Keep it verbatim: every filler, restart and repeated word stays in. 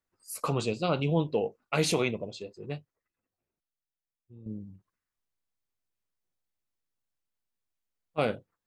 かもしれないです。だから日本と相性がいいのかもしれないですよね。うん。はい。